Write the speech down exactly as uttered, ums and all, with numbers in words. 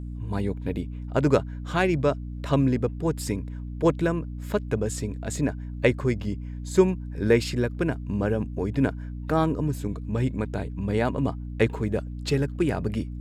ꯃꯥꯌꯣꯛꯅꯔꯤ ꯑꯗꯨꯒ ꯍꯥꯏꯔꯤꯕ ꯊꯝꯂꯤꯕ ꯄꯣꯠꯁꯤꯡ ꯄꯣꯠꯂꯝ ꯐꯠꯇꯕꯁꯤꯡ ꯑꯁꯤꯅ ꯑꯩꯈꯣꯏꯒꯤ ꯁꯨꯝ ꯂꯩꯁꯤꯜꯂꯛꯄꯅ ꯃꯔꯝ ꯑꯣꯏꯗꯨꯅ ꯀꯥꯡ ꯑꯃꯁꯨꯡ ꯃꯍꯤꯛ ꯃꯇꯥꯏ ꯃꯌꯥꯝ ꯑꯃ ꯑꯩꯈꯣꯏꯗ ꯆꯦꯜꯂꯛꯄ ꯌꯥꯕꯒꯤ